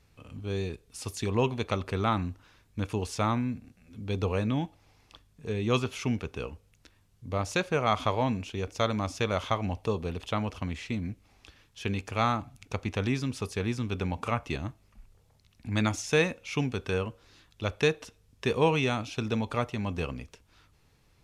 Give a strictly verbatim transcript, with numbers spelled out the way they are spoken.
וסוציולוג וכלכלן מפורסם בדורנו, יוזף שומפטר. בספר האחרון שיצא למעשה לאחר מותו ב-אלף תשע מאות וחמישים, שנקרא קפיטליזם, סוציאליזם ודמוקרטיה, מנסה שומפטר לתת תיאוריה של דמוקרטיה מודרנית.